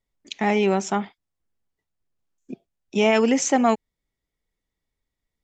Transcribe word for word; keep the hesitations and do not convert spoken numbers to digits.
ايوه صح. يا ولسه